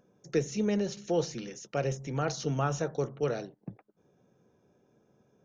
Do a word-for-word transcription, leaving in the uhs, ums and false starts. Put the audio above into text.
Especímenes fósiles para estimar su masa corporal.